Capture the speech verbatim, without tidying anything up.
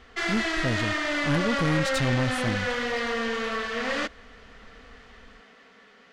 With pleasure. I will go and tell my friend.